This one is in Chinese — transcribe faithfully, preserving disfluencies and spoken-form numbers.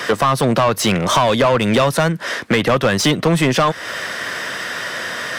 发送到井号幺零幺三，每条短信通讯商。